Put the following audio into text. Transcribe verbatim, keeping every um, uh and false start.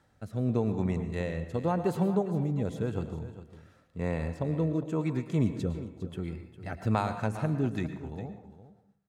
성동구민. 예, 저도 한때 성동구민이었어요. 저도. 예, 성동구 쪽이 느낌 있죠. 그쪽에 야트막한 산들도 있고.